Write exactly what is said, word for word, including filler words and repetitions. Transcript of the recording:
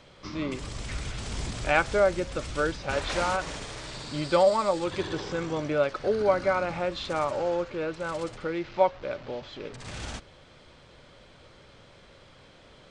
See, after I get the first headshot, you don't want to look at the symbol and be like, oh, I got a headshot, oh, okay, doesn't that look pretty? Fuck that bullshit.